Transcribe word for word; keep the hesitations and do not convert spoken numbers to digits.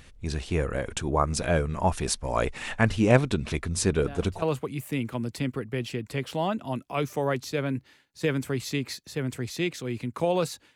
He's a hero to one's own office boy, and he evidently considered uh, that... A... Tell us what you think on the Temperate Bedshed text line on oh four eight seven, seven three six, seven three six, or you can call us